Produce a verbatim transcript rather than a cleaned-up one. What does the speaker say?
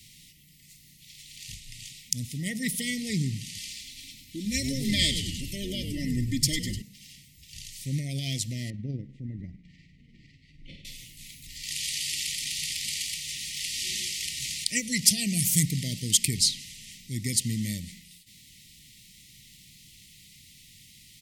And from every family who, who never imagined that their loved one would be taken from our lives by a bullet from a gun. Every time I think about those kids, it gets me mad.